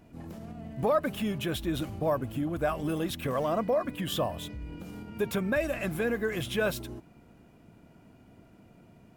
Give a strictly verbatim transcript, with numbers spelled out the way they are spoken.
Barbecue just isn't barbecue without Lily's Carolina barbecue sauce. The tomato and vinegar is just